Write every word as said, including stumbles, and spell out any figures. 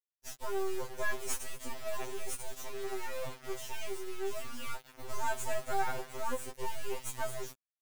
Да, действительно, действительно, очень извините, была центра, классика, и сказать,